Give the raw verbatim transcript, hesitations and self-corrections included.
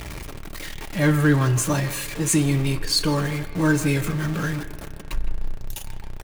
Everyone's life is a unique story worthy of remembering.